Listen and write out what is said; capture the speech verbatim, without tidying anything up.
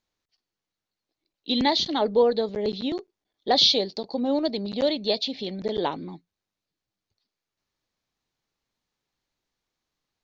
Il National Board of Review l'ha scelto come uno dei migliori dieci film dell'anno.